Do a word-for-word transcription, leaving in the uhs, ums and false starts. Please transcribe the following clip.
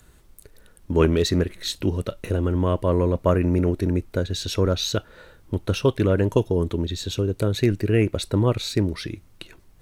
Voimme esimerkiksi tuhota elämän maapallolla parin minuutin mittaisessa sodassa, mutta sotilaiden kokoontumisissa soitetaan silti reipasta marssimusiikkia.